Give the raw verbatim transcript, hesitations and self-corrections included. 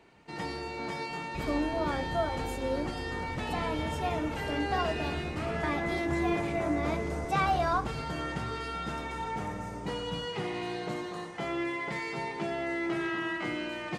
从我做起，在一线奋斗的百亿天使们，加油！